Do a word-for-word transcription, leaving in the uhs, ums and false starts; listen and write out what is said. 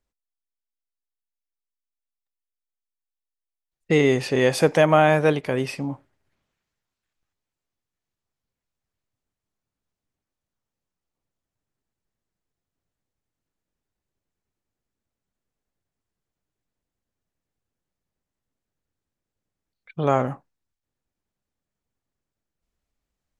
Sí, sí, ese tema es delicadísimo. Claro.